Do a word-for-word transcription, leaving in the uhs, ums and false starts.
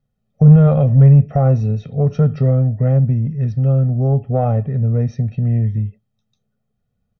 Winner of many prizes, Autodrome Granby is known worldwide in the racing community.